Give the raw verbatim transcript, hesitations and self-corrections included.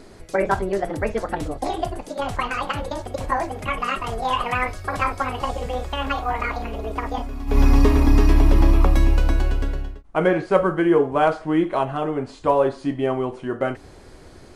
Where it's often used as an abrasive or cutting tool. The heating distance of C D N is quite high. Diamond begins to decompose into carbon dioxide in the air at around one thousand four hundred seventy-two degrees Fahrenheit or about eight hundred degrees Celsius. I made a separate video last week on how to install a C B M wheel to your bench.